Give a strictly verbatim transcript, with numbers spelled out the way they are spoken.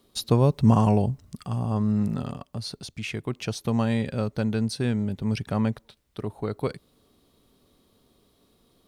Cestovat málo a, a spíš jako často mají tendenci, my tomu říkáme k trochu jako